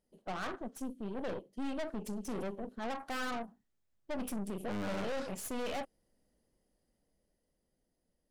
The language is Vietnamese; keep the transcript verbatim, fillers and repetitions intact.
toán và chi phí để thi các cái chứng chỉ đấy cũng khá là cao. Cái chứng chỉ quốc tế, cái xê ép